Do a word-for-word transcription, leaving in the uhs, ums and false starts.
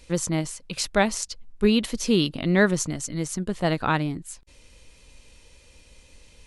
nervousness expressed breed fatigue and nervousness in his sympathetic audience.